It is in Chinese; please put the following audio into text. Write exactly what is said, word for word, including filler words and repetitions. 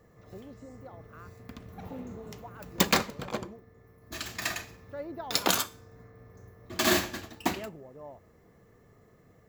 重新调查空中挖掘的内幕。这一调查，结果就